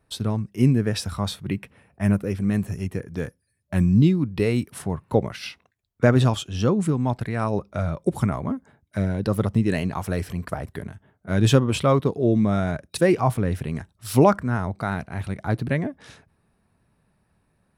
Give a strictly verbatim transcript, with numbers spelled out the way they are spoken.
Amsterdam in de Westergasfabriek. En dat evenement heette de A New Day for Commerce. We hebben zelfs zoveel materiaal uh, opgenomen uh, dat we dat niet in één aflevering kwijt kunnen. Uh, dus we hebben besloten om uh, twee afleveringen vlak na elkaar eigenlijk uit te brengen.